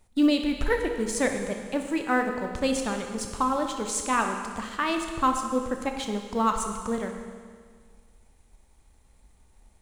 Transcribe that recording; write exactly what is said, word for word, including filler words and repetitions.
You may be perfectly certain that every article placed on it was polished or scoured to the highest possible perfection of gloss and glitter.